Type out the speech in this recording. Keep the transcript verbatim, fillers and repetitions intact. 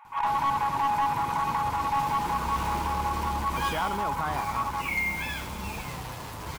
其他都没有开啊。